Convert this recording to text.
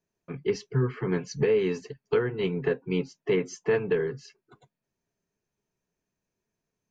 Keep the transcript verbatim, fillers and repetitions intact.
is performance-based learning that meets state standards.